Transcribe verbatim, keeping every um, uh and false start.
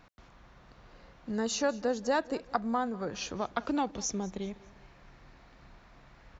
насчет дождя ты обманываешь в окно посмотри